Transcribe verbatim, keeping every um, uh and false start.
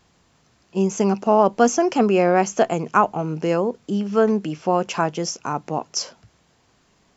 in Singapore a person can be arrested and out on bail even before charges are brought